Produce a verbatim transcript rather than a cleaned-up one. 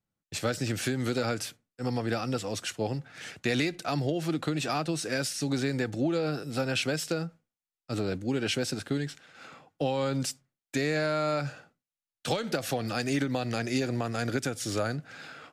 ich weiß nicht, im Film wird er halt immer mal wieder anders ausgesprochen. Der lebt am Hofe des König Artus. Er ist so gesehen der Bruder seiner Schwester, also der Bruder der Schwester des Königs. Und der träumt davon, ein Edelmann, ein Ehrenmann, ein Ritter zu sein.